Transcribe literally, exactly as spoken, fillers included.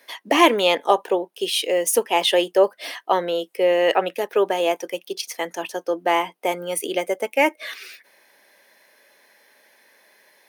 Bármilyen apró kis, ö, szokásaitok, amik, ö, amikkel próbáljátok egy kicsit fenntarthatóbbá tenni az életeteket.